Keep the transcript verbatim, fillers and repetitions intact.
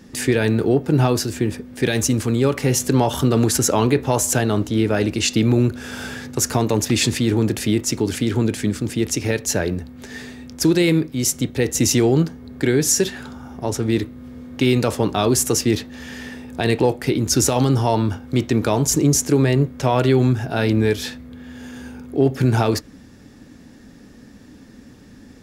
Für ein Open House oder für, für ein Sinfonieorchester machen, da muss das angepasst sein an die jeweilige Stimmung. Das kann dann zwischen vierhundertvierzig oder vierhundertfünfundvierzig Hertz sein. Zudem ist die Präzision größer. Also wir gehen davon aus, dass wir eine Glocke in Zusammenhang mit dem ganzen Instrumentarium einer Open House